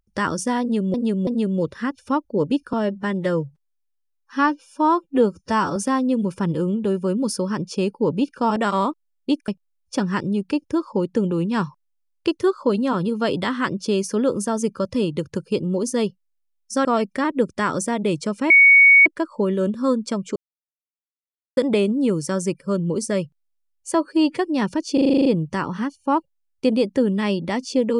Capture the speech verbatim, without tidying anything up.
tạo ra như, như, như một hard fork của Bitcoin ban đầu. Hard fork được tạo ra như một phản ứng đối với một số hạn chế của Bitcoin đó, Bitcoin, chẳng hạn như kích thước khối tương đối nhỏ. Kích thước khối nhỏ như vậy đã hạn chế số lượng giao dịch có thể được thực hiện mỗi giây. Do Coincard được tạo ra để cho phép các khối lớn hơn trong chuỗi, dẫn đến nhiều giao dịch hơn mỗi giây. Sau khi các nhà phát triển tạo hard fork, tiền điện tử này đã chia đôi